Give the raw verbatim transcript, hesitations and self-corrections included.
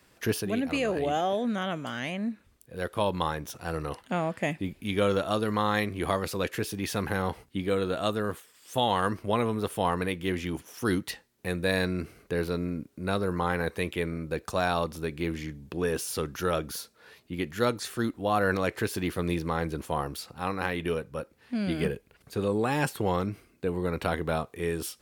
electricity. Wouldn't it be a well, you, not a mine? They're called mines. I don't know. Oh, okay. You, you go to the other mine, you harvest electricity somehow. You go to the other farm. One of them is a farm, and it gives you fruit. And then there's an, another mine, I think, in the clouds that gives you bliss, so drugs. You get drugs, fruit, water, and electricity from these mines and farms. I don't know how you do it, but hmm. you get it. So the last one that we're going to talk about is